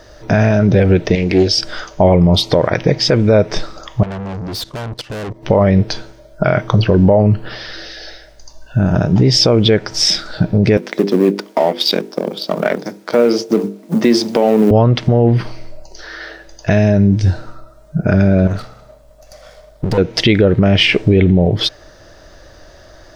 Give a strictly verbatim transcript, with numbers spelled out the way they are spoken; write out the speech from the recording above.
and everything is almost alright, except that when I move this control point, uh, control bone, uh, these objects get a little bit offset or something like that, because the this bone won't move, and uh, the trigger mesh will move.